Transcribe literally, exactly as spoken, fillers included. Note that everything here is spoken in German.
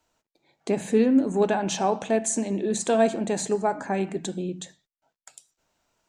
Der Film wurde an Schauplätzen in Österreich und der Slowakei gedreht.